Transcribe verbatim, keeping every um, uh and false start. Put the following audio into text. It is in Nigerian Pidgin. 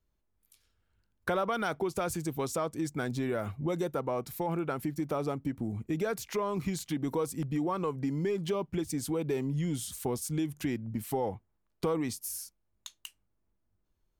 Calabar na coastal city for southeast Nigeria wey get about four hundred fifty thousand pipo. E get strong history because e be one of the major places wey dem use for slave trade before. Tourists